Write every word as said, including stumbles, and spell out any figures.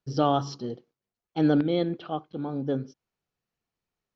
exhausted, and the men talked among themselves.